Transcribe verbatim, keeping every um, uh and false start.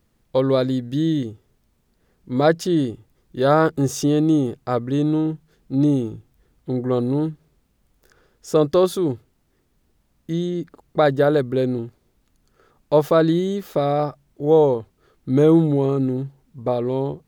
olualibi maci ya nsieni abrinu ni nglonu santosu i kpajalebrenu ofalifa wo meumuanu balon